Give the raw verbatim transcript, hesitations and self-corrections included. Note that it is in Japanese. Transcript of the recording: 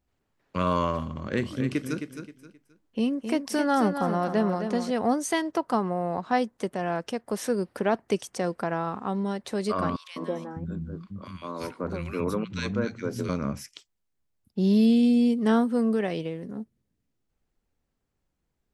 ああ、え、貧血。貧血なのかな。でも私、温泉とかも入ってたら結構すぐくらってきちゃうから、あんま長時間あ入れない。あ、ああ、わかる。それ俺もだいぶだけど、サウナは好き。えー、何分ぐらい入れるの？